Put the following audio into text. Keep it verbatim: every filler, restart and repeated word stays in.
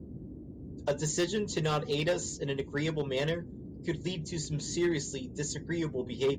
A decision to not aid us in an agreeable manner could lead to some seriously disagreeable behavior.